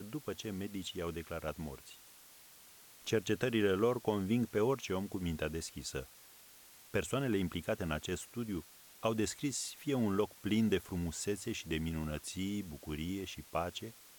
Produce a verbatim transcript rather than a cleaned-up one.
după ce medicii i-au declarat morți. Cercetările lor conving pe orice om cu mintea deschisă. Persoanele implicate în acest studiu au descris fie un loc plin de frumusețe și de minunății, bucurie și pace,